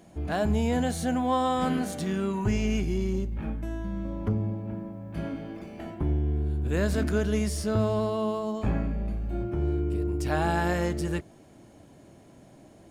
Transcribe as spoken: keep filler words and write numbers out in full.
and the innocent ones do weep. There's a goodly soul getting tied to the